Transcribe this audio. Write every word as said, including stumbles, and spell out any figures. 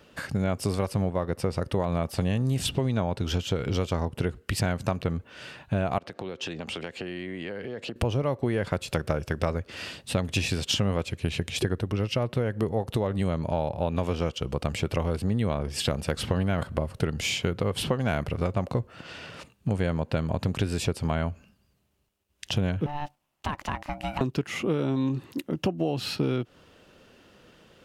na co zwracam uwagę, co jest aktualne, a co nie. Nie wspominam o tych rzeczy, rzeczach, o których pisałem w tamtym artykule, czyli na przykład w jakiej, jakiej porze roku jechać i tak dalej, i tak dalej. Czy tam gdzieś się zatrzymywać, jakieś, jakieś tego typu rzeczy, ale to jakby uaktualniłem o, o nowe rzeczy, bo tam się trochę zmieniła jak wspominałem chyba w którymś, to wspominałem, prawda, Tomku? Mówiłem o tym, o tym kryzysie, co mają. Czy nie? Tak, tak. To było z